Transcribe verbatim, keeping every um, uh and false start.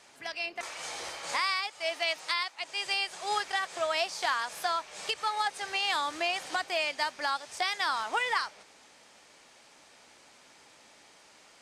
Hey, this is F and this is Ultra Croatia. So keep on watching me on Miss Matilda blog channel. Hold up!